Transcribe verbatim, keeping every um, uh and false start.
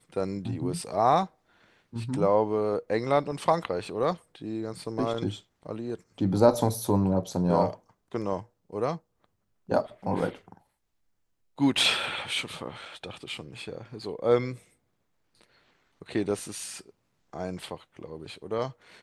dann die Mhm. U S A, ich Mhm. glaube England und Frankreich, oder? Die ganz normalen Richtig. Alliierten. Die Besatzungszonen gab es dann ja Ja, auch. genau, oder? Ja, alright. Gut, ich dachte schon nicht, ja. So, ähm, okay, das ist einfach, glaube ich, oder?